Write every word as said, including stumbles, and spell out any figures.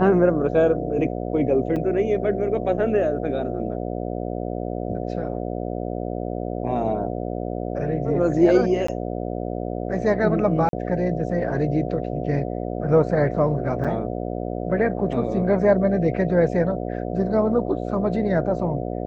हाँ मेरा खैर मेरी कोई गर्लफ्रेंड तो नहीं है, बट मेरे को पसंद है ऐसा गाना सुनना। अच्छा। हाँ तो बस अरिजीत यार, यही है। वैसे अगर मतलब हम्म, बात करें जैसे अरिजीत तो ठीक है, मतलब सैड सॉन्ग गाता है। हाँ बट यार कुछ कुछ हाँ सिंगर्स यार मैंने देखे जो ऐसे है ना, जिनका मतलब कुछ समझ ही नहीं आता सॉन्ग।